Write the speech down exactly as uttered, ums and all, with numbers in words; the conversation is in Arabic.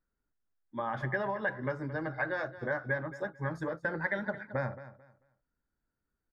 ما عشان كده بقول لك لازم تعمل حاجه تريح بيها نفسك، وفي نفس الوقت تعمل حاجه اللي انت بتحبها.